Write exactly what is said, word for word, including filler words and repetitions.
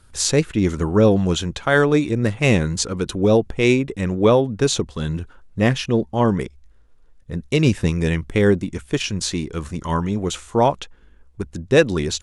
The safety of the realm was entirely in the hands of its well-paid and well-disciplined national army, and anything that impaired the efficiency of the army was fraught with the deadliest